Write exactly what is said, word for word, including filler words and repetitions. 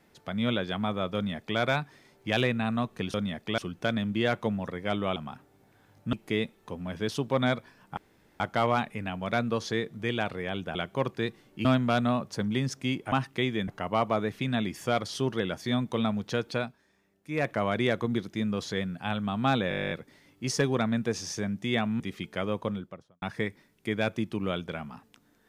española llamada Doña Clara y al enano que el Doña Clara sultán envía como regalo a la ama, no que, como es de suponer, acaba enamorándose de la real de la corte, y no en vano Zemlinsky, más que acababa de finalizar su relación con la muchacha que acabaría convirtiéndose en Alma Mahler, y seguramente se sentía identificado con el personaje que da título al drama.